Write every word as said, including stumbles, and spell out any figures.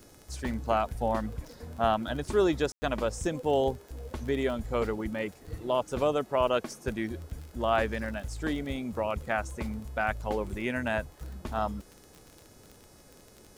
stream platform. Um, and it's really just kind of a simple video encoder. We make lots of other products to do live internet streaming, broadcasting back all over the internet. Um,